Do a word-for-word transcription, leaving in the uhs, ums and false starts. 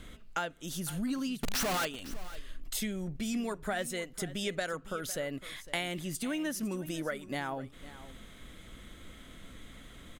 Uh, he's really trying to be more present, to be a better person, and he's doing this movie right now